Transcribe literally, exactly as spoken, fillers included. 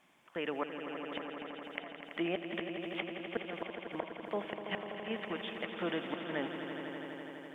played a role. The multiple fatalities, which included women and